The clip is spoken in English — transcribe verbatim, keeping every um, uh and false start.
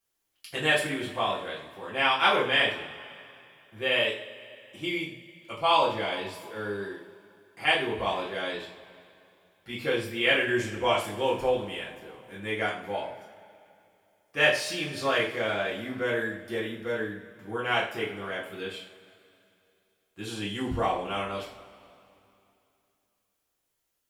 And that's what he was apologizing for. Now, I would imagine that he apologized or had to apologize because the editors of the Boston Globe told him he had to, and they got involved. That seems like uh, you better get it, you better, we're not taking the rap for this. This is a you problem, not an us problem.